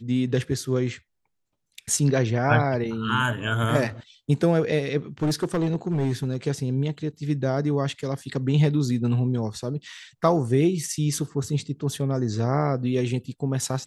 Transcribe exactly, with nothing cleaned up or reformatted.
de, das pessoas se engajarem. Uhum. É. Então, é, é, é por isso que eu falei no começo, né? Que assim, a minha criatividade, eu acho que ela fica bem reduzida no home office, sabe? Talvez, se isso fosse institucionalizado e a gente começasse